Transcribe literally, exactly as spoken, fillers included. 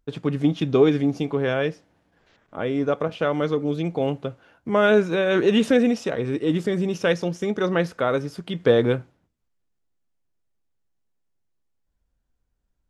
É tipo de vinte e dois, vinte e cinco reais. Aí dá pra achar mais alguns em conta. Mas é, edições iniciais. Edições iniciais são sempre as mais caras, isso que pega.